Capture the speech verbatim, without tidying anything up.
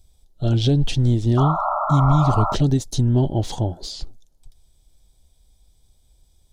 Un jeune Tunisien immigre clandestinement en France.